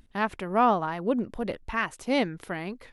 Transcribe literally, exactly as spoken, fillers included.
After all, I wouldn't put it past him, Frank.